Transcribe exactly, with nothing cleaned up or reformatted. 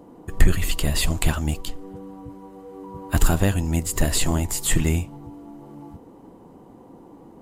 de purification karmique à travers une méditation intitulée